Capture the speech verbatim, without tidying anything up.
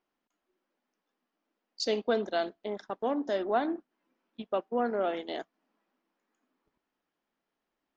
Se encuentran en Japón, Taiwán y Papúa Nueva Guinea.